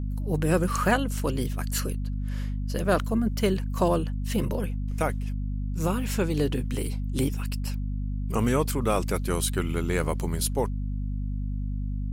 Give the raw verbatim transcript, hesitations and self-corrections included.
och behöver själv få livvaktsskydd. Så jag är välkommen till Carl Finnborg. Tack. Varför ville du bli livvakt? Ja, men jag trodde alltid att jag skulle leva på min sport.